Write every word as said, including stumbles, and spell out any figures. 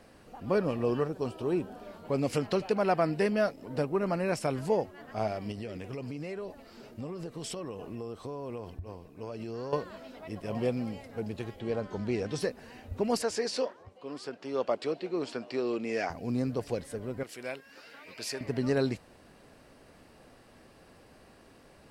Bueno, logró reconstruir. Cuando enfrentó el tema de la pandemia, de alguna manera salvó a millones. Los mineros no los dejó solos, los dejó, los, los, los ayudó y también permitió que estuvieran con vida. Entonces, ¿cómo se hace eso? Con un sentido patriótico y un sentido de unidad, uniendo fuerzas. Creo que al final el presidente Piñera